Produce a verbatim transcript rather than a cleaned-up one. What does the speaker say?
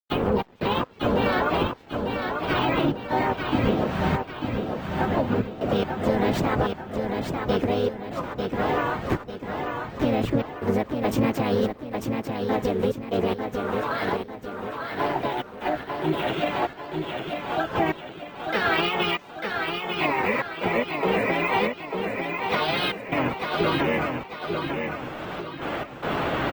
बचना चाहिए बचना चाहिए जल्दी जल्दी जल्दी